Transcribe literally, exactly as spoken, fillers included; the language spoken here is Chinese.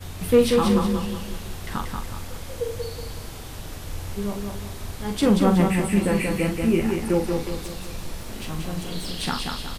非常长长长。那这种状态持续一段时间，必然就产生上上。